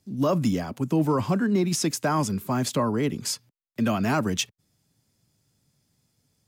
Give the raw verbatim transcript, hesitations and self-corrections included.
love the app with over one hundred eighty-six thousand five-star ratings. And on average,